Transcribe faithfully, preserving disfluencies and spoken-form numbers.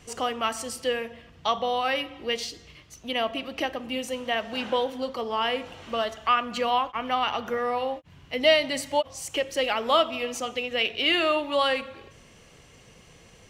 It's calling my sister a boy, which, you know, people kept confusing that we both look alike, but I'm Jock, I'm not a girl. And then this boy kept saying I love you and something. He's like, ew, like,